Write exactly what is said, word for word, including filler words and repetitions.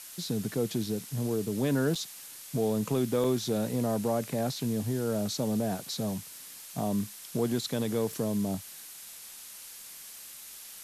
The coaches that were the winners, we'll include those uh, in our broadcast, and you'll hear uh, some of that. So um, we're just going to go from uh,